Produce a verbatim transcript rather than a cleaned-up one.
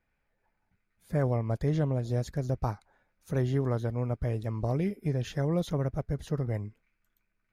Feu el mateix amb les llesques de pa, fregiu-les en una paella amb oli i deixeu-les sobre paper absorbent.